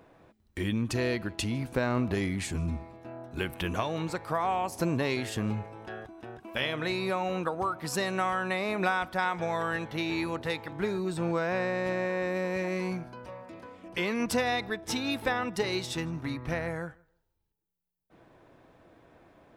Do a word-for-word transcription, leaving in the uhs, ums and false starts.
Integrity Foundation, lifting homes across the nation. Family owned, our work is in our name. Lifetime warranty will take your blues away. Integrity Foundation Repair.